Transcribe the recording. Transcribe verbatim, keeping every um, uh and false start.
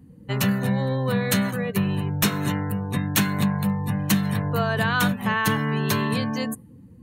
and cooler pretty, but I'm happy it did